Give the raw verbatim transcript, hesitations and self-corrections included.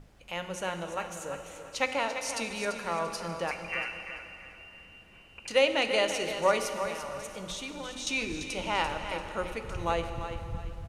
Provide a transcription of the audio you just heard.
Amazon Alexa, check out studio carlton dot com. Today my guest is Royce Morales, and she wants you to have a perfect life.